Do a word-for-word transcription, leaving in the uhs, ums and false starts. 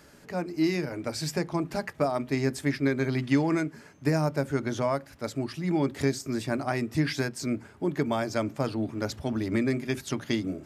Ehren, das ist der Kontaktbeamte hier zwischen den Religionen, der hat dafür gesorgt, dass Muslime und Christen sich an einen Tisch setzen und gemeinsam versuchen, das Problem in den Griff zu kriegen.